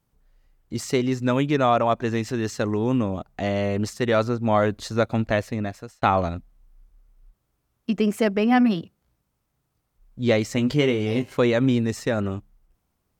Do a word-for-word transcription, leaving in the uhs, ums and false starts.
E se eles não ignoram a presença desse aluno, é, misteriosas mortes acontecem nessa sala. E tem que ser bem a Mi. E aí, sem querer, foi a Mi nesse ano.